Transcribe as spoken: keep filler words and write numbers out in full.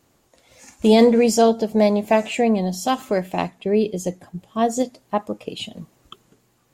The end result of manufacturing in a software factory is a composite application.